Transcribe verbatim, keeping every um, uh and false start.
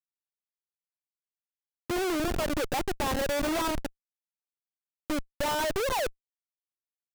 พรุ่งนี้เป็นหยุดราชการในเรื่อง